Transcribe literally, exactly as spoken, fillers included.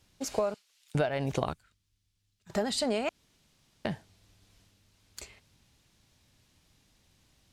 Skôr. Verejný tlak. A ten ešte nie je?